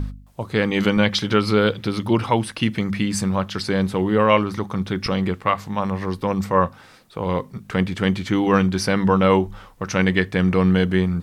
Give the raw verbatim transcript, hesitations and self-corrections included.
Okay, and even actually there's a there's a good housekeeping piece in what you're saying. So we are always looking to try and get profit monitors done for, so twenty twenty-two, we're in December now, we're trying to get them done maybe in